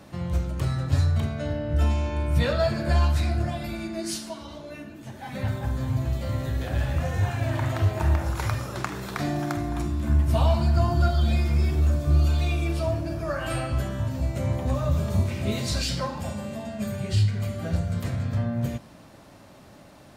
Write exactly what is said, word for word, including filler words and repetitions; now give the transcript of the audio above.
Philadelphia rain is falling. Falling on the leaves on the ground. Whoa, it's a strong moment in history.